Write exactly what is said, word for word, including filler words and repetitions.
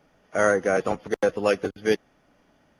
All right, guys, don't forget to like this video.